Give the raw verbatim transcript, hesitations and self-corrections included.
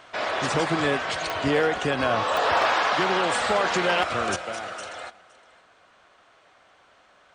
He's hoping that Garrett can uh, give a little spark to that. Turn it back.